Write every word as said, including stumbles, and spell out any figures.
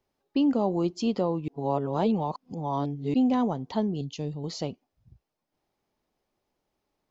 邊個會知道如果留喺我岸邊間雲吞麵最好食